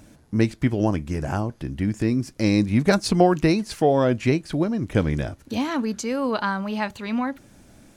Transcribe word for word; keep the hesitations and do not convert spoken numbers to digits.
makes people want to get out and do things. And you've got some more dates for uh, Jake's Women coming up. Yeah, we do. Um, we have three more